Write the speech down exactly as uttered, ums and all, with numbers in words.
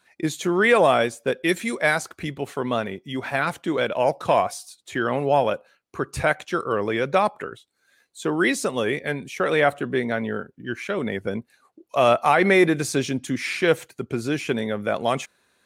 is to realize that if you ask people for money, you have to, at all costs to your own wallet, protect your early adopters. So recently, and shortly after being on your, your show, Nathan, uh, I made a decision to shift the positioning of that launch